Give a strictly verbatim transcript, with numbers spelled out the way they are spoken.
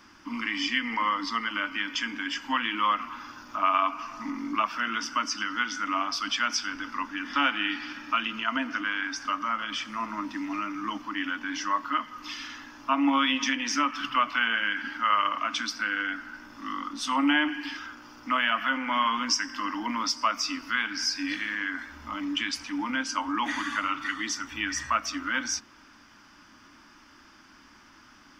Îngrijim zonele adiacente școlilor, la fel spațiile verzi de la asociațiile de proprietari, aliniamentele stradale și, nu în ultimul rând, locurile de joacă. Am igienizat toate aceste zone. Noi avem în sectorul unu spații verzi în gestiune sau locuri care ar trebui să fie spații verzi.